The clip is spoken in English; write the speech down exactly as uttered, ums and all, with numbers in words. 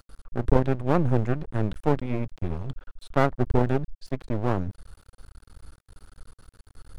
reported one hundred forty-eight killed. Scott reported sixty-one.